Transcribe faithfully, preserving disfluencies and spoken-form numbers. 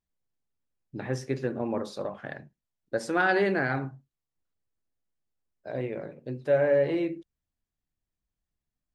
بحس كيتلين قمر الصراحة يعني. بس ما علينا يا عم. ايوه، أيوة. انت ايه؟